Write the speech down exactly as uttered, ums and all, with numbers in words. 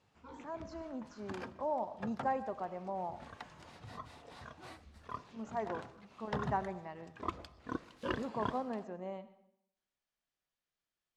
さんじゅうにちをにかいとかでももう最後これでダメになる。よくわかんないですよね。